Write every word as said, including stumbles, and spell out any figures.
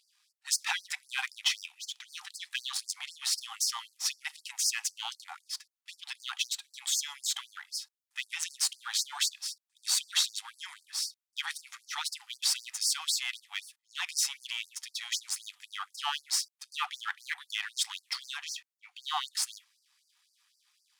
This tactic Vatican used to yield U S made use on some significant sets authorized. People did not just consume stories. They visited story sources. The sources were numerous. Everything from trusted websites associated with legacy media institutions like the New York Times to popular aggregators like Drudge and blogs like